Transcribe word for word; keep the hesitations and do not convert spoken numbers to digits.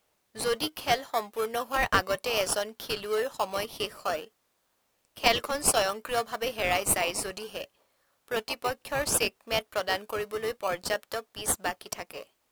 যদি খেল সম্পূৰ্ণ হোৱাৰ আগতে এজন খেলুৱৈৰ সময় শেষ হয়, খেলখন স্বয়ংক্ৰিয়ভাৱে হেৰাই যায় যদিহে প্ৰতিপক্ষৰ চেকমেট প্ৰদান কৰিবলৈ পৰ্যাপ্ত পিচ বাকী থাকে।